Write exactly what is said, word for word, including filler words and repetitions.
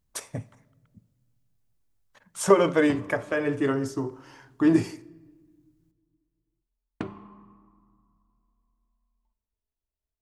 Solo per il caffè nel tiramisù. Quindi